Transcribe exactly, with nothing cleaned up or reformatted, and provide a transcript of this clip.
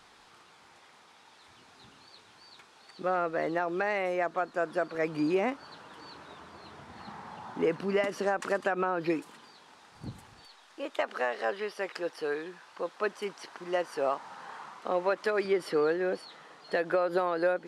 Bon, ben, Normand, il n'a pas attendu après Guy, hein? Les poulets seraient prêts à manger. Il était prêt à ranger sa clôture pour pas que ces petits poulets sortent. On va tailler ça, là, ce gazon-là.